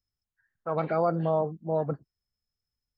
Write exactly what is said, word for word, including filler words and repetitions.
kawan-kawan mau mau